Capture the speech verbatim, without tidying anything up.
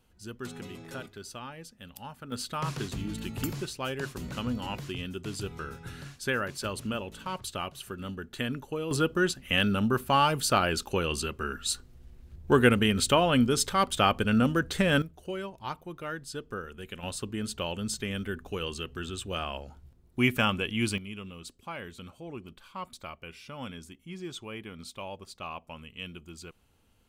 Zippers can be cut to size, and often a stop is used to keep the slider from coming off the end of the zipper. Sayrite sells metal top stops for number ten coil zippers and number five size coil zippers. We're going to be installing this top stop in a number ten coil AquaGuard zipper. They can also be installed in standard coil zippers as well. We found that using needle nose pliers and holding the top stop as shown is the easiest way to install the stop on the end of the zipper.